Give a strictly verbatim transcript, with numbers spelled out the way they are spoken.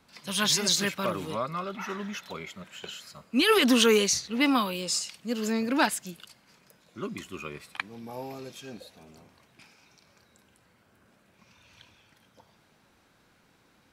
To że że paruwa, no ale dużo lubisz pojeść, no przecież co? Nie lubię dużo jeść, lubię mało jeść. Nie rozumiem grubaski. Lubisz dużo jeść? No mało, ale często, no.